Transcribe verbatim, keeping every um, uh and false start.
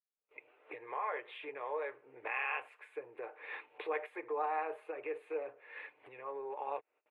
in March, you know, masks and uh, plexiglass, I guess, uh, you know, off